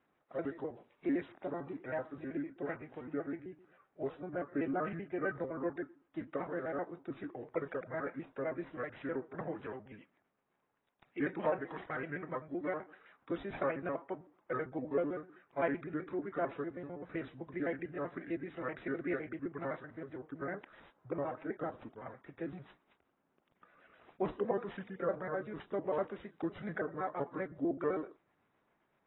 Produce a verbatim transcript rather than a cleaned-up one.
देखो इस तरह की ऐप जी खुल जाएगी, उसमें मैं पहला ही नहीं कह रहा डाउनलोड किया हुआ तुम ओपन करना है, इस तरह की स्लाइड शेयर ओपन हो जाऊगी। ये तुम्हारे को साइन इन मंगूगा, तुम sign up Google I D के थ्रू भी कर सकते हो, फेसबुक की आई डी या फिर ये स्लाइड शेयर की आई डी भी बना सकते हो, जो कि मैं बना के कर चुका हूँ। ठीक है जी। उस तो बाद तुम की करना है जी, उस तो बाद तुम कुछ नहीं करना, अपने गूगल